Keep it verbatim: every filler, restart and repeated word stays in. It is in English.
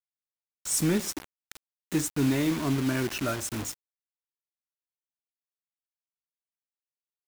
Smith is the name on the marriage license.